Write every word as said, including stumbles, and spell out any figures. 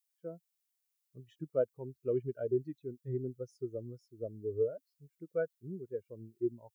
Und ein Stück weit kommt, glaube ich, mit Identity und Payment was zusammen, was zusammengehört. Ein Stück weit, hm, wurde ja schon eben auch